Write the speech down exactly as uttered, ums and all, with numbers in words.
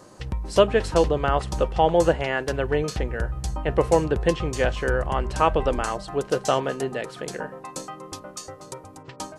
Subjects held the mouse with the palm of the hand and the ring finger, and performed the pinching gesture on top of the mouse with the thumb and index finger.